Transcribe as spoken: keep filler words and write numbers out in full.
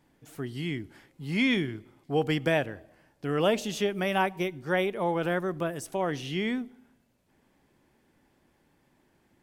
for you. You will be better. The relationship may not get great or whatever, but as far as you,